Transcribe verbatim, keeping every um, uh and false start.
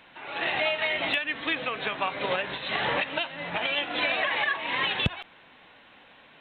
Jenny, please don't jump off the ledge.